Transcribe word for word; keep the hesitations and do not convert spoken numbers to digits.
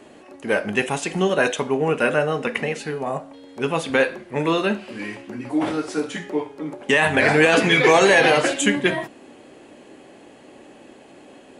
Det der. Men det er faktisk ikke noget, der er Toblerone, der er et eller andet, der knaser helt meget. Jeg ved faktisk ikke, hvad. Nogen ved det? Nej, men de er gode til at tage tyk på. Ja, man kan nu gøre sådan en lille bolle af det og så tyk det.